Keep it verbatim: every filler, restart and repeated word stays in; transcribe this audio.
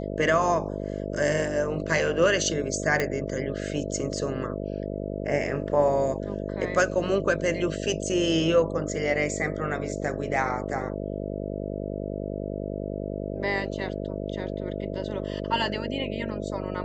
però eh, un paio d'ore ci devi stare dentro agli Uffizi, insomma, è un po'... Ok. E poi comunque per gli Uffizi io consiglierei sempre una visita guidata. Beh, certo, certo, perché da solo... Allora, devo dire che io non sono una